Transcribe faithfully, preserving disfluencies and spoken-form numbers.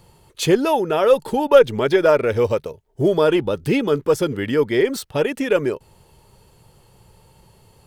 છેલ્લો ઉનાળો ખૂબ જ મજેદાર રહ્યો હતો. હું મારી બધી મનપસંદ વીડિયો ગેમ્સ ફરીથી રમ્યો.